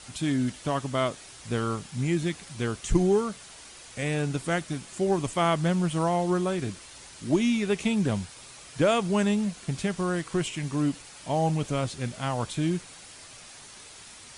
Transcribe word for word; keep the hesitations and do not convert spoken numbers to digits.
to talk about their music, their tour, and the fact that four of the five members are all related. We the Kingdom, Dove-winning contemporary Christian group, on with us in hour two.